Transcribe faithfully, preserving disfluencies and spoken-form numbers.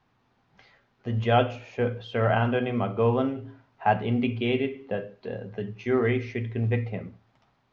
The judge, Sir Anthony McGowan, had indicated that uh, the jury should convict him.